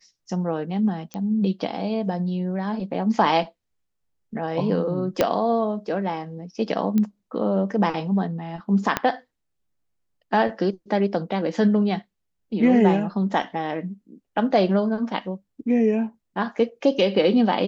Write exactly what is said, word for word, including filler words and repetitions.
xong rồi nếu mà chấm đi trễ bao nhiêu đó thì phải đóng phạt. Rồi ví dụ Ồ. chỗ chỗ làm cái chỗ cái bàn của mình mà không sạch á, đó, cứ tao đi tuần tra vệ sinh luôn nha. Ví dụ Ghê cái bàn vậy? mà không sạch là đóng tiền luôn, đóng phạt luôn. Ghê vậy? Đó, cái cái kiểu kiểu như vậy